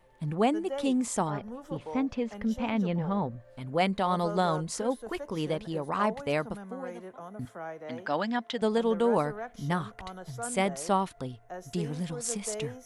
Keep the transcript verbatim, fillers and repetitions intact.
And when the king saw it, he sent his companion home and went on alone so quickly that he arrived there before the and going up to the little door, knocked and said softly, "Dear little sister,